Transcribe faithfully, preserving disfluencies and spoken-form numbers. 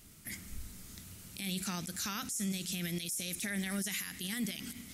And he called the cops, and they came and they saved her, and there was a happy ending.